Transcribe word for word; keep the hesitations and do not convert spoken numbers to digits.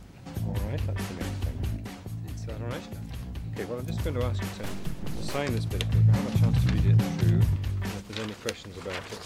Alright, that's the next thing. Is that alright? Okay, well I'm just going to ask you to, to sign this bit of paper, have a chance to read it through, and if there's any questions about it,